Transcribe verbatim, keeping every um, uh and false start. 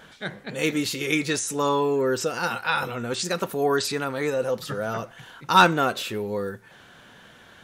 Maybe she ages slow or so. I, I don't know. She's got the Force, you know. Maybe that helps her out. I'm not sure.